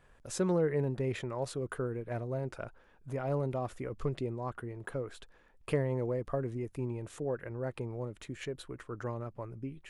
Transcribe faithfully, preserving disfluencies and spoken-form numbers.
A similar inundation also occurred at Atalanta, the island off the Opuntian Locrian coast, carrying away part of the Athenian fort and wrecking one of two ships which were drawn up on the beach.